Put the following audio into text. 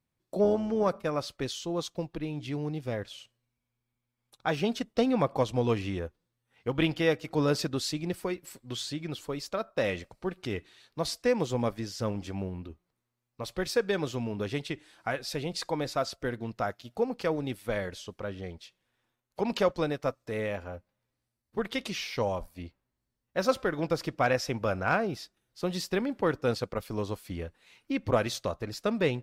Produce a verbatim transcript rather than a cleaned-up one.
como aquelas pessoas compreendiam o universo. A gente tem uma cosmologia. Eu brinquei aqui com o lance do signo foi, dos signos foi estratégico. Por quê? Nós temos uma visão de mundo. Nós percebemos o mundo. A gente, se a gente começar a se perguntar aqui, como que é o universo pra gente? Como que é o planeta Terra? Por que que chove? Essas perguntas que parecem banais são de extrema importância para a filosofia. E para Aristóteles também.